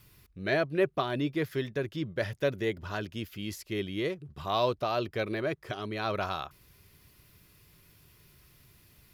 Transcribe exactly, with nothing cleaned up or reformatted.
میں اپنے پانی کے فلٹر کی بہتر دیکھ بھال کی فیس کے لیے بھاؤ تال کرنے میں کامیاب رہا۔